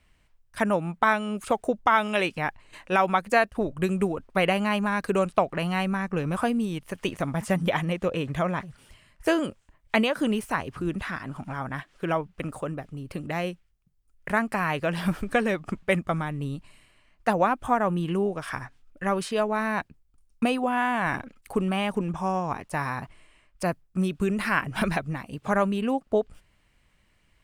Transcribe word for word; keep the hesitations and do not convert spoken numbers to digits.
ขนมปังช็อกคุปังอะไรอย่างเงี้ยเรามักจะถูกดึงดูดไปได้ง่ายมากคือโดนตกได้ง่ายมากเลยไม่ค่อยมีสติสัมปชัญญะในตัวเองเท่าไหร่ซึ่งอันนี้คือนิสัยพื้นฐานของเรานะคือเราเป็นคนแบบนี้ถึงได้ร่างกายก็เลยก็เลยเป็นประมาณนี้แต่ว่าพอเรามีลูกอะค่ะเราเชื่อว่าไม่ว่าคุณแม่คุณพ่อจะจะมีพื้นฐานมาแบบไหนพอเรามีลูกปุ๊บ